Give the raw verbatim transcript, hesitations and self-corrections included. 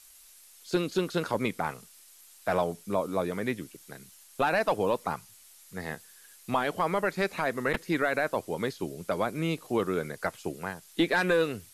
ซึ่งซึ่งซึ่งเขามีตังค์แต่เราเราเรายังไม่ได้อยู่จุดนั้นรายได้ต่อหัวเราต่ำนะฮะหมายความว่าประเทศไทยเป็นประเทศที่รายได้ต่อหัวไม่สูงแต่ว่าหนี้ครัวเรือนเนี่ยกลับสูงมากอีกอันนึง